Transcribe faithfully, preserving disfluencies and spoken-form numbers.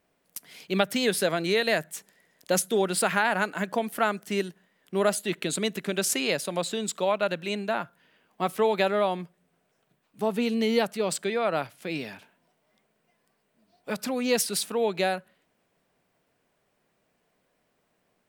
I Matteus evangeliet, där står det så här. Han, han kom fram till några stycken som inte kunde se, som var synskadade, blinda. Och han frågade dem, vad vill ni att jag ska göra för er? Och jag tror Jesus frågar,